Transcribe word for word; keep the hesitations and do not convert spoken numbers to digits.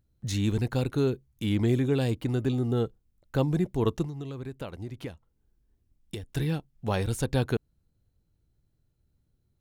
ജീവനക്കാർക്ക് ഇമെയിലുകൾ അയയ്ക്കുന്നതിൽ നിന്ന് കമ്പനി പുറത്തുനിന്നുള്ളവരെ തടഞ്ഞിരിക്കാ. എത്രയാ വൈറസ് അറ്റാക്ക്!